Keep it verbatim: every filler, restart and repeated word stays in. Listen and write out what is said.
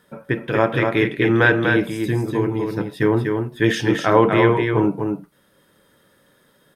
betrachtet immer die Synchronisation zwischen Audio und